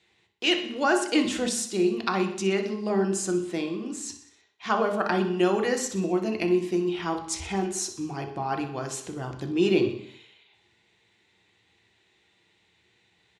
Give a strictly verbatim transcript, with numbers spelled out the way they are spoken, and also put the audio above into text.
It was interesting. I did learn some things. However, I noticed more than anything how tense my body was throughout the meeting.